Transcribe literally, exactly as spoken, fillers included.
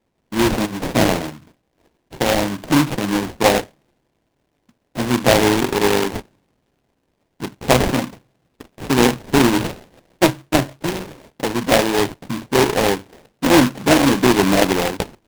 using time. So I'm teaching is that everybody is the present pure truth. Everybody is complete, or don't want to do the negative.